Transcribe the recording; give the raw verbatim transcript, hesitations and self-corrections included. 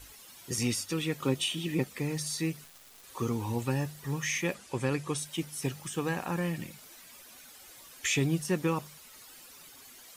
Zjistil, že klečí v jakési kruhové ploše o velikosti cirkusové arény. Pšenice byla